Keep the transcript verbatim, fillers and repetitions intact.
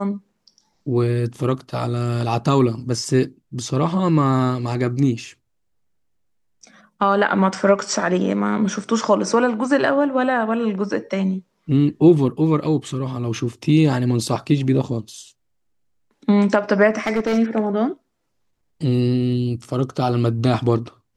واتفرجت على العتاولة، بس بصراحة ما ما عجبنيش. اه لا، ما اتفرجتش عليه، ما ما شفتوش خالص، ولا الجزء الاول ولا ولا الجزء التاني. مم، اوفر اوفر قوي بصراحة، لو شفتيه يعني ما انصحكيش بيه ده خالص. امم طب تابعت حاجة تاني في رمضان؟ مم، اتفرجت على المداح برضه.